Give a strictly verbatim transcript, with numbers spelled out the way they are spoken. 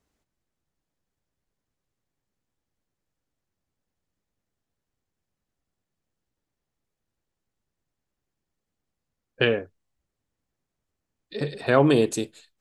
É, é, realmente.